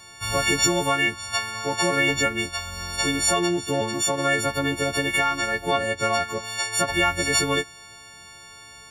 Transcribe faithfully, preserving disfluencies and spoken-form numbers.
Qualche giovane può correggermi, quindi saluto, non so dov'è esattamente la telecamera e qual è, però ecco, sappiate che se volete